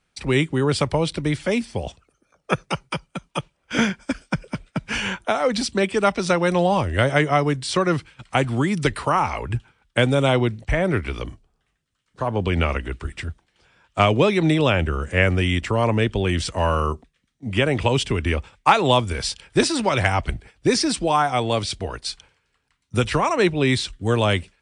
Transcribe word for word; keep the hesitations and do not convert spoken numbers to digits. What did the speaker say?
week we were supposed to be faithful. I would just make it up as I went along. I, I, I would sort of, I'd read the crowd, and then I would pander to them. Probably not a good preacher. Uh, William Nylander and the Toronto Maple Leafs are getting close to a deal. I love this. This is what happened. This is why I love sports. The Toronto Maple Leafs were like,